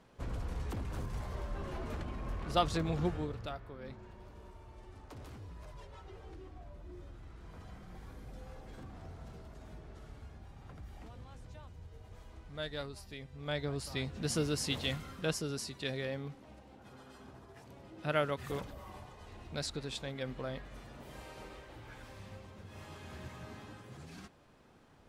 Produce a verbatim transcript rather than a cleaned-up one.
Zavři mu hubu Rtákovi. Mega hustý, mega hustý. Jde se ze sítě, jde se ze sítě game. Hra roku. Neskutečný gameplay.